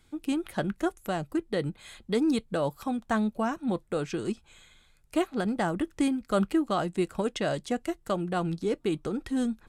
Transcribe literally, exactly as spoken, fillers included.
kiến khẩn cấp và quyết định để nhiệt độ không tăng quá một độ rưỡi. Các lãnh đạo đức tin còn kêu gọi việc hỗ trợ cho các cộng đồng dễ bị tổn thương